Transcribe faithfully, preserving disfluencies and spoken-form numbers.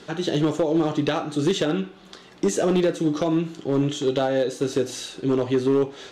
Hatte ich eigentlich mal vor, um auch die Daten zu sichern, ist aber nie dazu gekommen und äh, daher ist das jetzt immer noch hier so